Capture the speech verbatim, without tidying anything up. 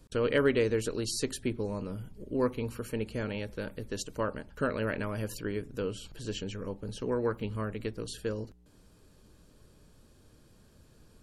So every day there's at least six people on the working for Finney County at the at this department. Currently, right now, I have three of those positions are open, so we're working hard to get those filled.